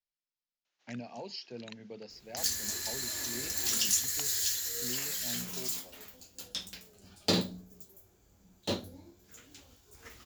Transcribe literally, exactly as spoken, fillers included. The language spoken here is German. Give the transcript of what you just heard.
Eine Ausstellung über das Werk von Pauli Klee mit dem Titel "Klee and Cobra".